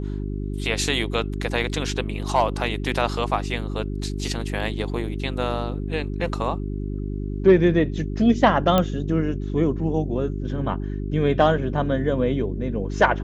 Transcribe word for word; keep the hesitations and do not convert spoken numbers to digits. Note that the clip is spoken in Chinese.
也是有个给他一个正式的名号，他也对他的合法性和继承权也会有一定的认认可。对对对，就朱夏当时就是所有诸侯国的自称嘛，因为当时他们认为有那种夏朝